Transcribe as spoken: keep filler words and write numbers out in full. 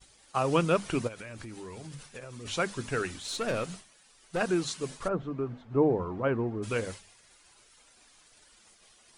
I went up to that anteroom, and the secretary said, "That is the president's door right over there."